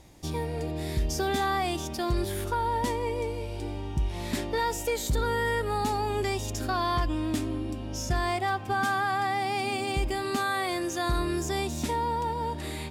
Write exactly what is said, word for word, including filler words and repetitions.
So leicht und frei, lass die Strömung dich tragen, sei dabei, gemeinsam sicher